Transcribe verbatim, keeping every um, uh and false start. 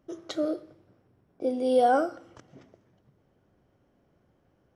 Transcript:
to Lilia.